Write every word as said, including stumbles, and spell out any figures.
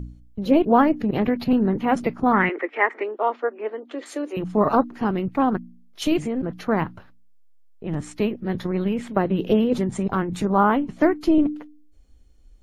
J Y P Entertainment has declined the casting offer given to Suzy for upcoming promo, She's in the Trap. In a statement released by the agency on July thirteenth,